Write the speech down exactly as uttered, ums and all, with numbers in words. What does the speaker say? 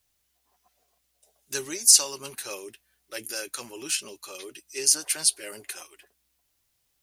The Reed-Solomon code, like the convolutional code, is a transparent code.